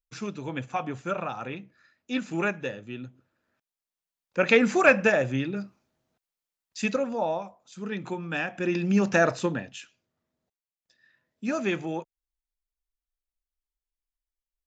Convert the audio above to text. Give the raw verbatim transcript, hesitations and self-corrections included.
conosciuto come Fabio Ferrari, il Furet Devil. Perché il Furet Devil si trovò sul ring con me per il mio terzo match. Io avevo